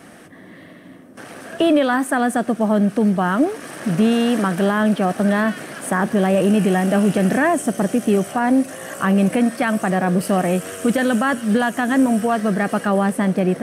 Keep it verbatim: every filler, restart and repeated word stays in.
Inilah salah satu pohon tumbang di Magelang, Jawa Tengah saat wilayah ini dilanda hujan deras seperti tiupan angin kencang pada Rabu sore. Hujan lebat belakangan membuat beberapa kawasan jadi